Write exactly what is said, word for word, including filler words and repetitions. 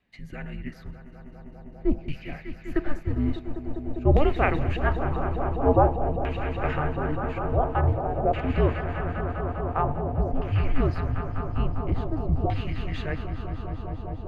چه زنایی رسون فکری کرد سپس نوشت شما رو فراموش نکنید و همواره به شما همینطور اما این عشق این شکل